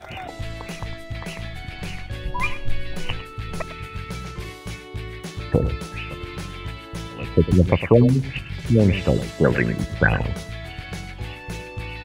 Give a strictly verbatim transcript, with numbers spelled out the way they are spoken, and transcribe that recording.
Let's open the performance and start building these sounds.